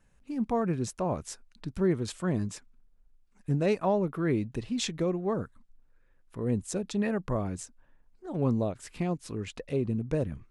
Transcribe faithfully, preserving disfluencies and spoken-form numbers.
He imparted his thoughts to three of his friends, and they all agreed that he should go to work, for in such an enterprise no one lacks counselors to aid and abet him.